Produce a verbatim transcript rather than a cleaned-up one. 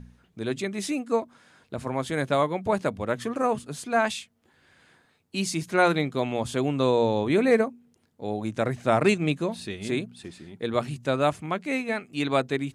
del ochenta y cinco. La formación estaba compuesta por Axl Rose, Slash, Izzy Stradlin como segundo violero o guitarrista rítmico, sí, ¿sí? Sí, sí. El bajista Duff McKagan y el baterista